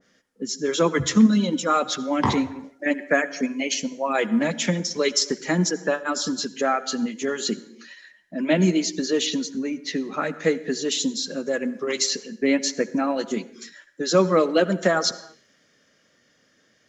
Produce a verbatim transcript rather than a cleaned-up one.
It's, there's over two million jobs wanting manufacturing nationwide, and that translates to tens of thousands of jobs in New Jersey. And many of these positions lead to high-paid positions uh, that embrace advanced technology. There's over eleven thousand